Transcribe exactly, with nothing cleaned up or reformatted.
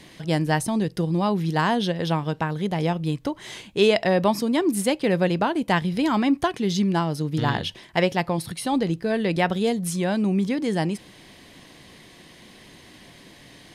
Organisation de tournois au village, j'en reparlerai d'ailleurs bientôt. Et euh, bon, Sonia me disait que le volleyball est arrivé en même temps que le gymnase au village, mmh. avec la construction de l'école Gabrielle Dionne au milieu des années